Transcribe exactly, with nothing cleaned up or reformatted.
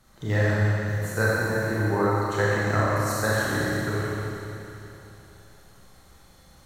Yeah, it's definitely worth checking out, especially if the